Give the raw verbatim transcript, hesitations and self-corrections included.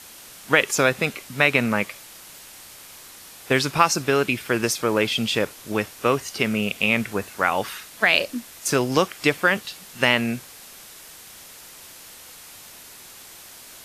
Right, so I think, Megan, like, there's a possibility for this relationship with both Timmy and with Ralph. Right. To look different than